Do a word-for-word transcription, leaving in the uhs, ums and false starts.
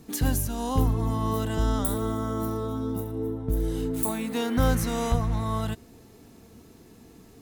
تظاهرم فایده نداره.